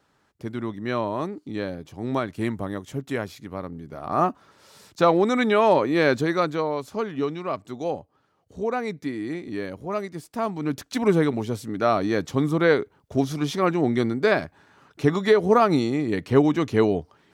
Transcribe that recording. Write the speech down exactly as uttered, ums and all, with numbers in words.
되도록이면 예 정말 개인 방역 철저히 하시기 바랍니다. 자 오늘은요 예 저희가 저 설 연휴를 앞두고 호랑이띠 예 호랑이띠 스타 한 분을 특집으로 저희가 모셨습니다. 예 전설의 고수로 시간을 좀 옮겼는데 개그계 호랑이 예 개호죠 개호